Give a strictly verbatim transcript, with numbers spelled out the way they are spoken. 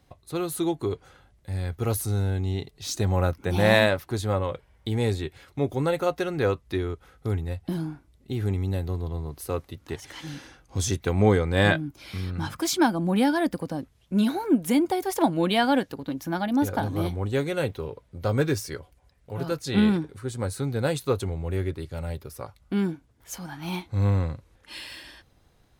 それをすごく、えー、プラスにしてもらってね、ね福島のイメージもうこんなに変わってるんだよっていう風にね、うん、いい風にみんなにどんどんどんどん伝わっていってほしいって思うよね、うんうんまあ、福島が盛り上がるってことは日本全体としても盛り上がるってことにつながりますからね。だから盛り上げないとダメですよ。俺たち、うん、福島に住んでない人たちも盛り上げていかないとさ。うんそうだね、うん、